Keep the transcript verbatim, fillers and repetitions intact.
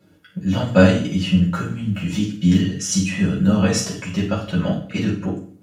Lambaye est une commune du Vic-Bilh, située au nord-est du département et de Pau.